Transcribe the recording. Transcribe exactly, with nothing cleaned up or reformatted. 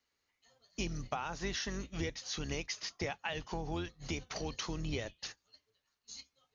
Im Basischen wird zunächst der Alkohol deprotoniert.